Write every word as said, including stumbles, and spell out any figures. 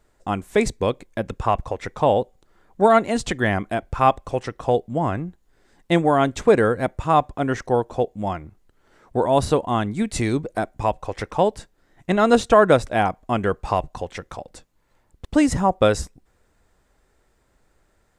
on Facebook at The Pop Culture Cult, we're on Instagram at Pop Culture Cult one, and we're on Twitter at Pop underscore Cult one. We're also on YouTube at Pop Culture Cult, and on the Stardust app under Pop Culture Cult. Please help us